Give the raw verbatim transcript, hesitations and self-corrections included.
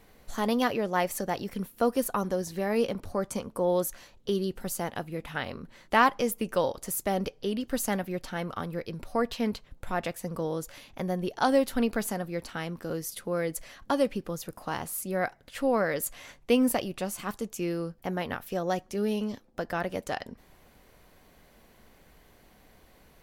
planning out your life so that you can focus on those very important goals eighty percent of your time. That is the goal, to spend eighty percent of your time on your important projects and goals, and then the other twenty percent of your time goes towards other people's requests, your chores, things that you just have to do and might not feel like doing, but gotta get done.